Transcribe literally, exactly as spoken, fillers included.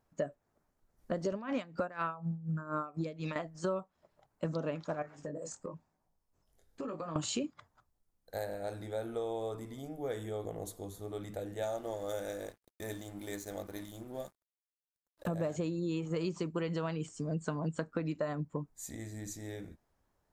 La Germania è ancora una via di mezzo e vorrei imparare il tedesco. Tu lo conosci? Eh, a livello di lingue io conosco solo l'italiano e, e l'inglese madrelingua. Vabbè, Eh, sei, sei, sei pure giovanissimo, insomma, un sacco di tempo. sì, sì, sì,